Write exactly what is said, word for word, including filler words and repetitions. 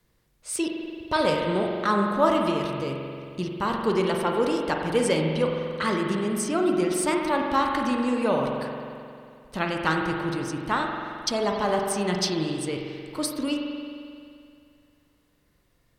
Sì, Palermo ha un cuore verde. Il parco della Favorita, per esempio, ha le dimensioni del Central Park di New York. Tra le tante curiosità c'è la palazzina cinese, costruita